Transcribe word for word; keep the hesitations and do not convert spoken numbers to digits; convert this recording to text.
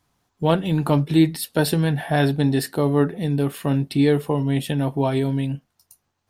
One incomplete specimen has been discovered in the Frontier Formation of Wyoming.